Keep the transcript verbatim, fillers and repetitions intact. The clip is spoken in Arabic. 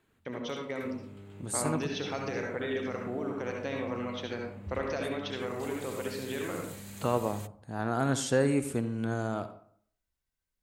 كان ماتشات جامده. بس ما انا عدتش كنت. بحد غير فريق ليفربول، وكانت نايمه في الماتش ده. اتفرجت عليه ماتش ليفربول انت وباريس سان جيرمان؟ طبعا يعني انا شايف ان